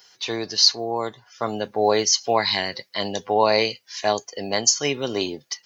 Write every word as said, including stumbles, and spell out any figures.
drew the sword from the boy's forehead, and the boy felt immensely relieved.